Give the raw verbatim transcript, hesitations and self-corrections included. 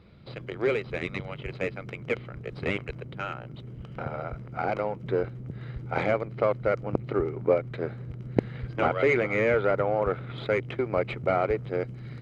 simply really saying they want you to say something different. It's aimed at the Times. Uh, I don't, uh, I haven't thought that one through, but uh, no my feeling is I don't want to say too much about it. Uh,